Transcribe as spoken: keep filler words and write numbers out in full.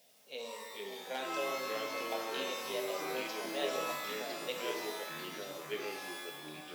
eh, un rato de compartir y de